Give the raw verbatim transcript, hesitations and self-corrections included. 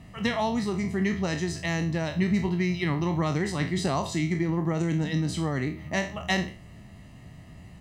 they're always looking for new pledges and uh, new people to be, you know, little brothers like yourself, so you could be a little brother in the in the sorority. And and